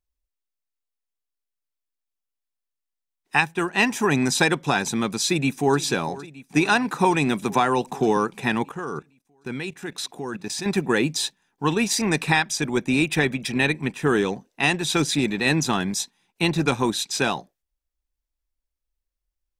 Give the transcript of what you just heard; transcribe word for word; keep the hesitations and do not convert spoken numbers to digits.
After entering the cytoplasm of a C D four cell, the uncoating of the viral core can occur. The matrix core disintegrates, releasing the capsid with the H I V genetic material and associated enzymes into the host cell.